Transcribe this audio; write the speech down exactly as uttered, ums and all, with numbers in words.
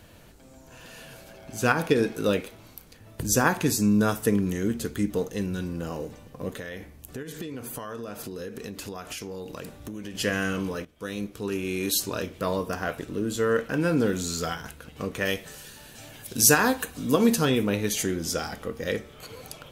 Zach is like, Zach is nothing new to people in the know. Okay, there's being a far left lib intellectual like Buddha Jam, like Brain Police, like Bella the Happy Loser, and then there's Zach. Okay, Zach. Let me tell you my history with Zach. Okay,